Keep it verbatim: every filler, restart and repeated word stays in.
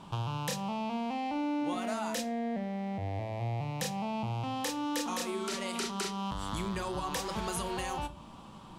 What up? Are you ready? You know I'm all up in my zone now.